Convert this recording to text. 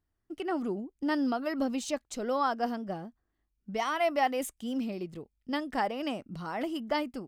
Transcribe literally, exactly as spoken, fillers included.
ಬ್ಯಾಂಕಿನವ್ರು ನನ್ ಮಗಳ್ ಭವಿಷ್ಯಕ್ ಛೊಲೋ ಆಗಹಂಗ ಬ್ಯಾರೆ ಬ್ಯಾರೆ ಸ್ಕೀಮ್ ಹೇಳಿದ್ರು, ನಂಗ್ ಖರೇನೇ ಭಾಳ ಹಿಗ್ಗಾಯ್ತು.